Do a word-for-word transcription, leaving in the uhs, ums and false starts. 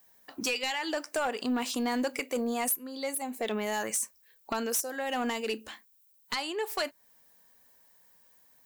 Llegar al doctor imaginando que tenías miles de enfermedades, cuando solo era una gripa. Ahí no fue